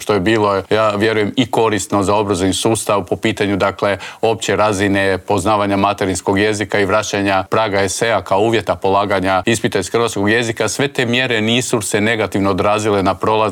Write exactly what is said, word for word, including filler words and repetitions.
što je bilo, ja vjerujem, i korisno za obrazovni sustav po pitanju, dakle, opće razine poznavanja materinskog jezika i vraćanja praga eseja kao uvjeta polaganja ispita iz hrvatskog jezika. Sve te mjere nisu se negativno odrazile na prolaz